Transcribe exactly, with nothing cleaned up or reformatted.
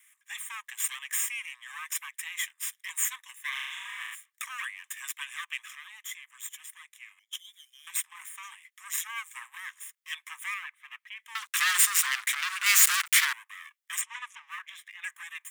They focus on exceeding your expectations and simplifying your life. Corient has been helping high achievers just like you achieve your lives more fully, preserve their wealth, and provide for the people, causes, and communities that care about. As one of the largest integrated